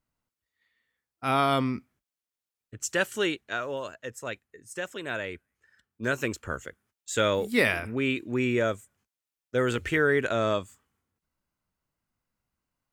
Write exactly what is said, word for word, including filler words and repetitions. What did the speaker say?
Um, it's definitely uh, well, it's like it's definitely not a nothing's perfect. So yeah, we we have there was a period of